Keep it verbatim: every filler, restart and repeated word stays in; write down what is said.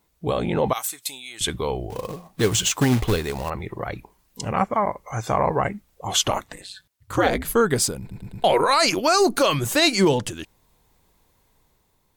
Well, you know, about fifteen years ago, uh, there was a screenplay they wanted me to write. And I thought, I thought, all right, I'll start this. Craig Ferguson. All right, welcome. Thank you all to the